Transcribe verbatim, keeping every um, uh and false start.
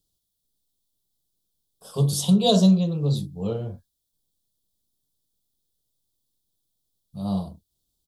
그것도 생겨야 생기는 거지, 뭘. 어.